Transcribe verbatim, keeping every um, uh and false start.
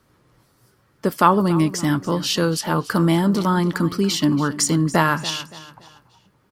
The following example shows how command line completion works in Bash.